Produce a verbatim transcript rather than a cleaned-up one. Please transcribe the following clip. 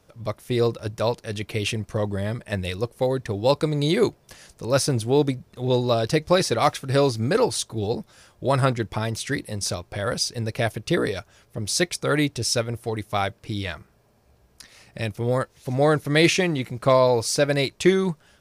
Buckfield Adult Education Program, and they look forward to welcoming you. The lessons will be will uh, take place at Oxford Hills Middle School, one hundred Pine Street in South Paris, in the cafeteria from six thirty to seven forty-five p.m. And for more for more information, you can call seven eight two,